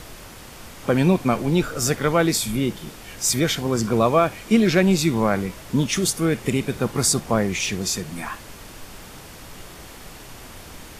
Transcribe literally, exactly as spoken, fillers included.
Поминутно у них закрывались веки, свешивалась голова, или же они зевали, не чувствуя трепета просыпающегося дня.